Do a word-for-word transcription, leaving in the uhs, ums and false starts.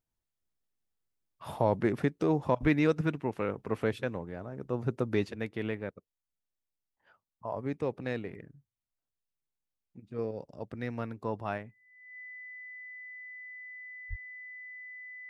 Hobby फिर तो hobby नहीं हो तो फिर प्रोफेशन हो गया ना, कि तो फिर तो बेचने के लिए कर। हॉबी तो अपने लिए, जो अपने मन को भाए।